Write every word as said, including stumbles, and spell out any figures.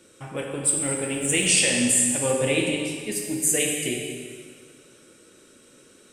what consumer organizations have operated is food safety.